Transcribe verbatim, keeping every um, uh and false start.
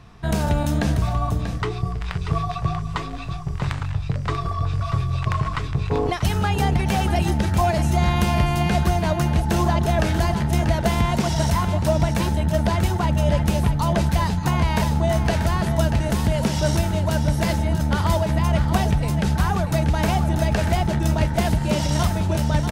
Now in my younger days I used to board a shag. When I went to school I carried lunch in the bag with the apple for my teacher, cause I knew I'd get a kiss. Always got mad when the class was dismissed, but when it was a session I always had a question. I would raise my head to make a step through my desk and help me with my